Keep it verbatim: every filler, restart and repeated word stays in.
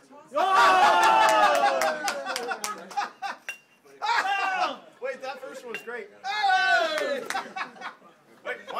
Wait, that first one was great. Hey! Wait,